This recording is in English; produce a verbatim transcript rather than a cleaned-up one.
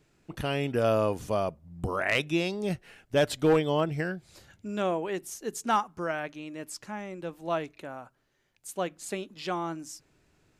kind of uh, bragging that's going on here? No, it's it's not bragging. It's kind of like uh, it's like Saint John's